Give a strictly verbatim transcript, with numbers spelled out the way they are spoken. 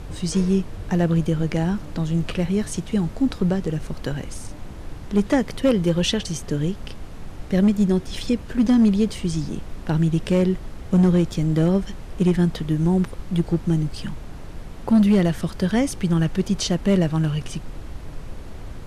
fusillés à l'abri des regards dans une clairière située en contrebas de la forteresse. L'état actuel des recherches historiques permet d'identifier plus d'un millier de fusillés, parmi lesquels Honoré Etienne d'Orve et les vingt-deux membres du groupe Manoukian. Conduits à la forteresse, puis dans la petite chapelle avant leur exécution,